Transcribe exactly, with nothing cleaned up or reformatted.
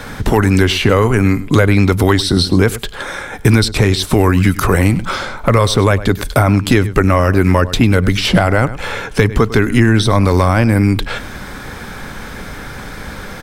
supporting this show and letting the voices lift, in this case for Ukraine. I'd also like to um, give Bernard and Martina a big shout out. They put their ears on the line and